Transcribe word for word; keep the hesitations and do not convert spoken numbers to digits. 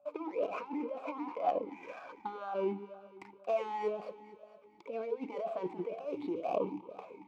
how did this happen? Um, and they really get a sense of the gatekeeping.